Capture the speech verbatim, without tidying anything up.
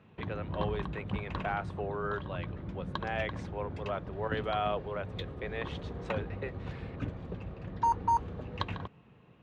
because I'm always thinking in fast forward, like what's next, what, what do I have to worry about, what do I have to get finished. So it,